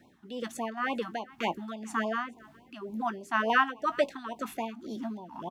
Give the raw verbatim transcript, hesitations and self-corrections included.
ดีกับซาร่าเดี๋ยวแบบแอบงอนซาร่าเดี๋ยวบ่นซาร่าแล้วก็ไปทะเลาะกับแฟนอีกค่ะหมอ